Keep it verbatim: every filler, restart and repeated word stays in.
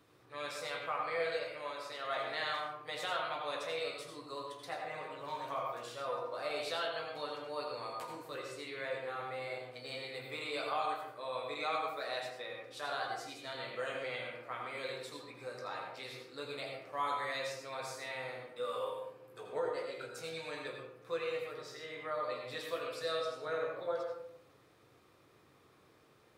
You know what I'm saying? Primarily, you know what I'm saying, right now. Man, shout out to my boy Tayo too. Go tap in with the Lonely Heart for the show. But hey, shout out to them boys, them boys going cool for the city right now, man. And then in the videographer, uh, videographer aspect, shout out to C down in Birdman primarily too, because like just looking at the progress, you know what I'm saying? The the work that they continuing to put in for the city, bro, and just for themselves as well, of course.